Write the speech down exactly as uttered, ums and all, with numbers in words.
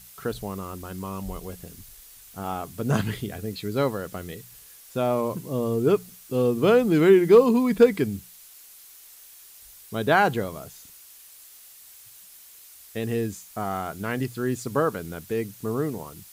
Chris went on, my mom went with him. Uh, but not me. I think she was over it by me. So, uh, yep, uh, finally ready to go. Who we taking? My dad drove us in his uh, ninety-three Suburban, that big maroon one.